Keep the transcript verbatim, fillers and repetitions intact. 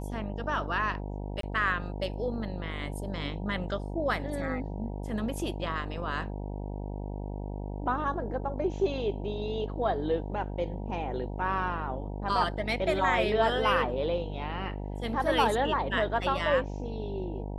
ฉันก็แบบว่าไปตามไปอุ้มมันมาใช่ไหมมันก็ข่วนอืฉันมฉันต้องไปฉีดยาไหมวะบ้ามันก็ต้องไปฉีดดีข่วนลึกแบบเป็นแผลหรือเปล่าถ้าอ๋อแบบแต่ไม่เป็นไรเป็นรอยเลือเว้ดไหลยอะไรอย่างเงี้ยฉันถ้าเป็นรอยเลือดเคยฉีไหลเธอดบาดก็ต้องไปทะยักฉีด